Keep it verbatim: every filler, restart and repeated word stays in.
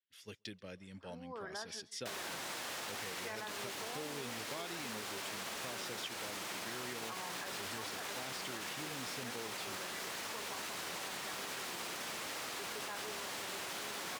inflicted by the embalming process itself. Okay, we had to cut a hole in your body in order to process your body for burial. So here's a plaster healing symbol to